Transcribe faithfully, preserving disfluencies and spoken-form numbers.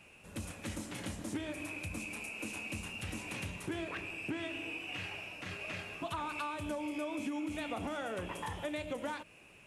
Bit, bit, bit. But I, I know, no, you never heard. And they can rap.